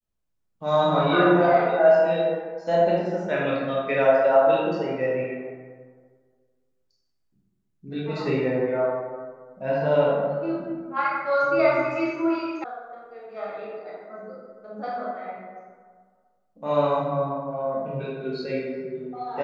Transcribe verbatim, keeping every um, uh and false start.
हाँ हाँ, ये मैं आपकी राय से शत प्रतिशत सहमत हूँ, आपकी राय से आप बिल्कुल सही कह रही हैं। बिल्कुल हाँ। सही कह रही हैं आप। ऐसा। क्योंकि भाई दोस्ती हम्म। ऐसी चीज हुई सब खत्म कर दिया, एक मजबूत बंधन होता है। हाँ हाँ हाँ, बिल्कुल सही सही। हाँ,